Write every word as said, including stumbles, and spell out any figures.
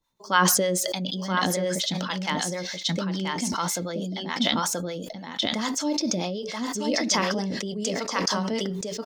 classes and even classes other Christian podcasts other Christian than podcasts you can possibly imagine. Possibly imagine. That's why today that's we why are today tackling the difficult topic the difficult